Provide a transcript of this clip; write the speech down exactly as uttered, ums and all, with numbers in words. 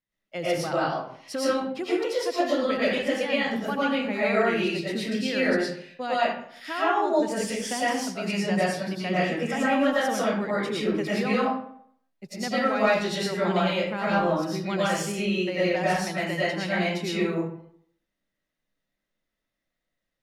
as well. So can we just touch a little bit, because again, the funding priorities, the two tiers, but how will the success of these investments be measured? Because I know that's so important too, because we don't, it's never wise to just throw money at problems. We want to see the investments that turn into